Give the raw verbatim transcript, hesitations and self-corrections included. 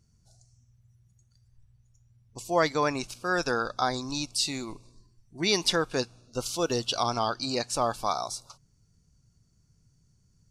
Before I go any further, I need to reinterpret the footage on our E X R files.